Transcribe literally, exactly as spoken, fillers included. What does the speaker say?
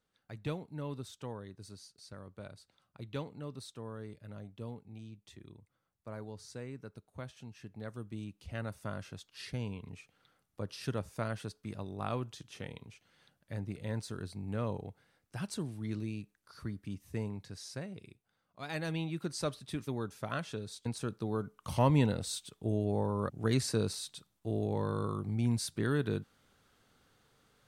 I don't know the story. This is Sarah Bess. I don't know the story, and I don't need to, but I will say that the question should never be, can a fascist change, but should a fascist be allowed to change? And the answer is no. That's a really creepy thing to say. And I mean, you could substitute the word fascist, insert the word communist or racist or mean-spirited.